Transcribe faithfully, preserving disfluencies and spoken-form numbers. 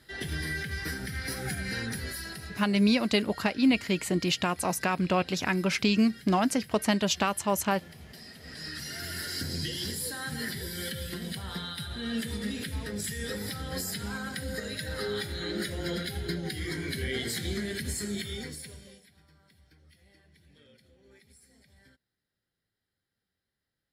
Die Pandemie und den Ukraine-Krieg sind die Staatsausgaben deutlich angestiegen. neunzig Prozent des Staatshaushalts